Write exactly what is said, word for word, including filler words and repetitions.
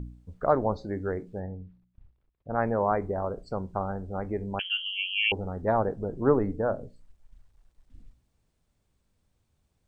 God wants to do great things. And I know I doubt it sometimes, and I get in my and I doubt it, but really He does.